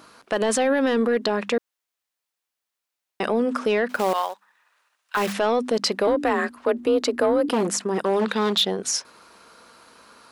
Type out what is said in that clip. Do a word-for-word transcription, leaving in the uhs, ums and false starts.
But as I remembered Doctor my own clear call, I felt that to go back would be to go against my own conscience.